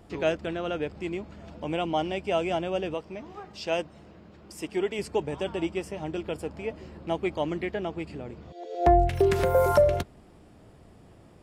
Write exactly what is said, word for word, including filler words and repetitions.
शिकायत करने वाला व्यक्ति नहीं हूँ और मेरा मानना है कि आगे आने वाले वक्त में शायद सिक्योरिटी इसको बेहतर तरीके से हैंडल कर सकती है, ना कोई कमेंटेटर ना कोई खिलाड़ी।